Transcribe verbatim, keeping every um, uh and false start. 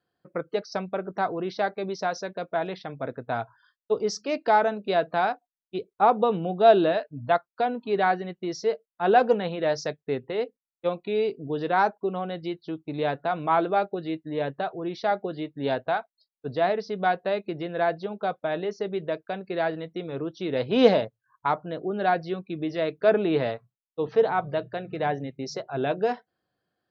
प्रत्यक्ष संपर्क था, उड़ीसा के भी शासक का पहले संपर्क था। तो इसके कारण क्या था कि अब मुगल दक्कन की राजनीति से अलग नहीं रह सकते थे, क्योंकि गुजरात को उन्होंने जीत चुकी लिया था, मालवा को जीत लिया था, उड़ीसा को जीत लिया था। तो जाहिर सी बात है कि जिन राज्यों का पहले से भी दक्कन की राजनीति में रुचि रही है, आपने उन राज्यों की विजय कर ली है, तो फिर आप दक्कन की राजनीति से अलग